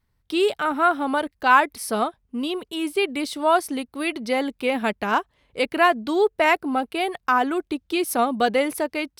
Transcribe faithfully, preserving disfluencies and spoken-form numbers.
की अहाँ हमर कार्टसँ निमइजी डिशवॉश लिक्विड जेल केँ हटा एकरा दू पैक मक्केन आलू टिक्की सँ बदलि सकैत छी ?